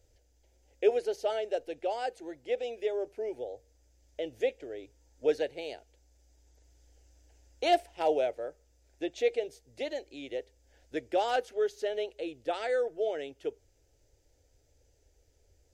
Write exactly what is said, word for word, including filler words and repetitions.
It was a sign that the gods were giving their approval and victory was at hand. If, however, the chickens didn't eat it, the gods were sending a dire warning to